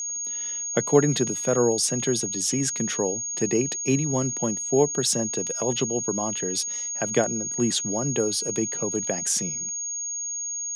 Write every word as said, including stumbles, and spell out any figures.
According to the Federal Centers of Disease Control, to date, eighty-one point four percent of eligible Vermonters have gotten at least one dose of a COVID vaccine.